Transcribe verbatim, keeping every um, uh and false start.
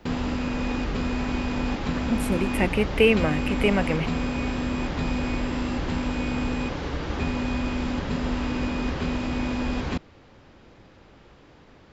Sarita, qué tema, qué tema que me...